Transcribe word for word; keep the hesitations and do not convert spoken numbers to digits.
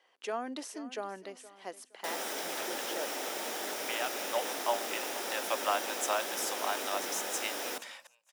Jaundice and Jaundice has passed into a joke. Wir werden noch auch in der verbleibenden Zeit bis zum einunddreißigsten zehnten